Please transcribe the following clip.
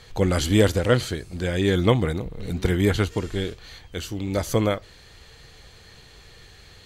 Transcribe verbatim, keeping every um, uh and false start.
con las vías de Renfe, de ahí el nombre, ¿no? Entrevías es porque es una zona